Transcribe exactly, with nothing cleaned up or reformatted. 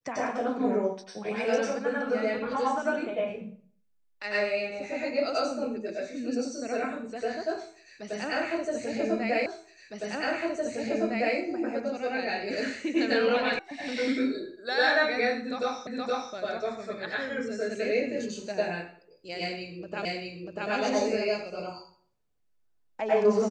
بتاع ثلاث مرات، وحياة ربنا انا بجد انا هحذر يتاخد. آه يعني في حاجات اصلا بتبقى في فلوس الصراحه بتسخف. بس انا حتى السخافه بتاعتهم بحب اتفرج عليها. اللي هو لا لا بجد تحفه تحفه تحفه، من احلى المسلسلات اللي شفتها. يعني ما تعملش زيها بصراحه. ايوه